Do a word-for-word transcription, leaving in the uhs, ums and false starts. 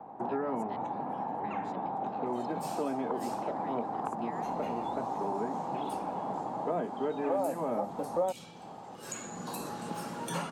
drone. So we're just filling it up with petrol. petrol right, ready when you are.